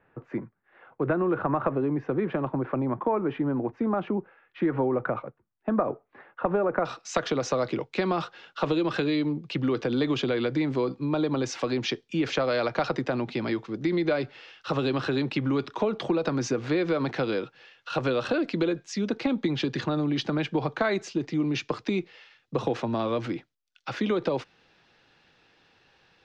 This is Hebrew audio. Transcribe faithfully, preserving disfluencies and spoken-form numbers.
רצים. הודענו לכמה חברים מסביב שאנחנו מפנים הכל, ושאם הם רוצים משהו, שיבואו לקחת. הם באו. חבר לקח שק של עשרה קילו קמח, חברים אחרים קיבלו את הלגו של הילדים, ועוד מלא מלא ספרים שאי אפשר היה לקחת איתנו, כי הם היו כבדים מדי. חברים אחרים קיבלו את כל תכולת המזווה והמקרר. חבר אחר קיבל את ציוד הקמפינג שתכננו להשתמש בו הקיץ לטיול משפחתי בחוף המערבי. אפילו את האופ...